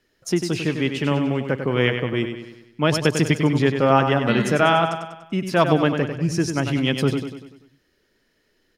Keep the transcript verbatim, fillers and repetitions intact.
což je většinou můj takový, jakoby, moje specifikum, že to já dělám velice rád, i třeba v momentech, kdy se snažím něco říct.